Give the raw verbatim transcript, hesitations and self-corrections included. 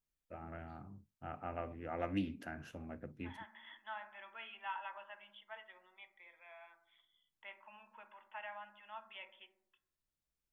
a- a- alla, alla vita, insomma, capito? No, è vero, poi la, la cosa principale secondo me per, eh, per comunque portare avanti un hobby è che